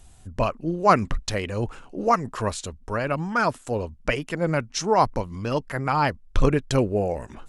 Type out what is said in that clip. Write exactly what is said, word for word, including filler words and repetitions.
But one potato, one crust of bread, a mouthful of bacon, and a drop of milk, and I put it to warm.